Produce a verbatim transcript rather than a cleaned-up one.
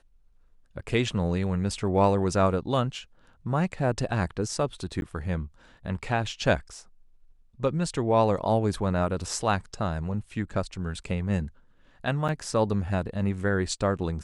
Occasionally, when Mister Waller was out at lunch, Mike had to act as substitute for him and cash checks. But Mister Waller always went out at a slack time when few customers came in, and Mike seldom had any very startling